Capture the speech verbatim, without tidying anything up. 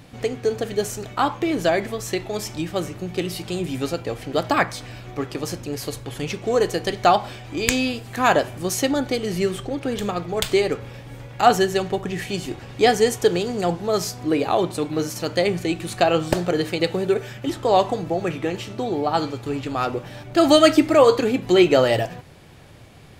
tem tanta vida assim, apesar de você conseguir fazer com que eles fiquem vivos até o fim do ataque, porque você tem suas poções de cura, etc e tal. E cara, você manter eles vivos com o Torre de Mago Morteiro às vezes é um pouco difícil, e às vezes também em algumas layouts, algumas estratégias aí que os caras usam para defender corredor, eles colocam bomba gigante do lado da Torre de Mago. Então vamos aqui para outro replay, galera.